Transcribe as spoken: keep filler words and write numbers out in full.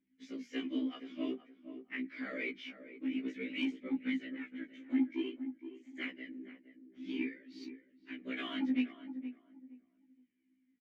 so symbol of hope and courage, when he was released from prison after twenty-seven years, and went on to be